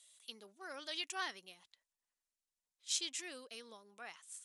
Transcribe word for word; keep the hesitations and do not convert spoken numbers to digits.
in the world are you driving at?" She drew a long breath.